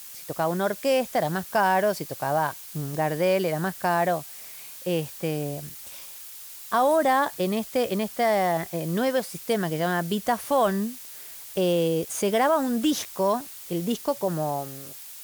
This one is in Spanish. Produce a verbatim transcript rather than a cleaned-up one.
Si tocaba una orquesta era más caro, si tocaba Gardel era más caro. Este, ahora, en este, en este eh, nuevo sistema que se llama Vitaphone, eh, se graba un disco, el disco como,